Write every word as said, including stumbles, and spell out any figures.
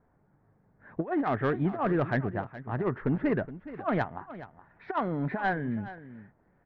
我小时候一到这个寒暑假啊，就是纯粹的放养啊，上山